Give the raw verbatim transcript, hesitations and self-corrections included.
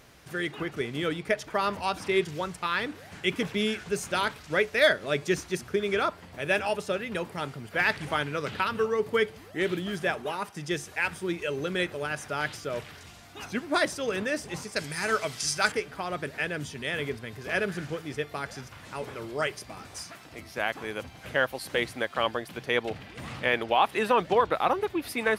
very quickly. And, you know, you catch Chrom off stage one time, it could be the stock right there, like just just cleaning it up. And then all of a sudden, you know, Chrom comes back, you find another combo real quick, you're able to use that waft to just absolutely eliminate the last stock. So SuperPie's still in this. It's just a matter of just not getting caught up in N M's shenanigans, man, because N M's been putting these hitboxes out in the right spots. Exactly, the careful spacing that Chrom brings to the table. And Waft is on board, but I don't think we've seen nice